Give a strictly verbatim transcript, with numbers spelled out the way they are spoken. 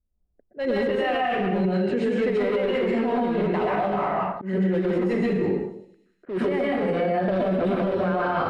那你们现在你们就是这个内部先锋你们打到哪儿了？就是这个游戏进度，主线里面和很多关了。